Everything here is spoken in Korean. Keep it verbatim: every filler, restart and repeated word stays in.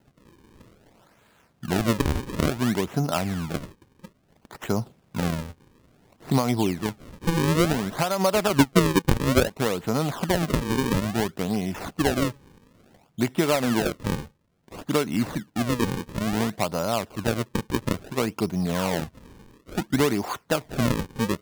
모두가 해준 것은 아닌데. 그쵸? 음. 희망이 보이죠? 이거는 사람마다 다 느끼는 게 다른 것 같아요. 저는 하동적으로 연구했더니 십일월이 늦게 가는 것 같아요. 십일월 이십일일에 공문을 받아야 기다릴 수가 있거든요. 십일월이 후딱 되는 것